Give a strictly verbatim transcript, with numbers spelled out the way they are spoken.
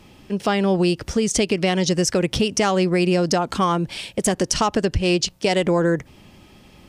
And final week, please take advantage of this. Go to kate daly radio dot com. It's at the top of the page. Get it ordered.